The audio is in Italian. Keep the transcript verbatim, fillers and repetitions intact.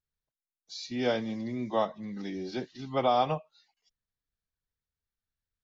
Sia in lingua inglese, il brano